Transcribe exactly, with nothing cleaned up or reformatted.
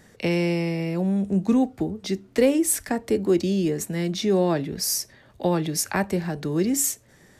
é um, um grupo de três categorias, né, de óleos. Óleos aterradores,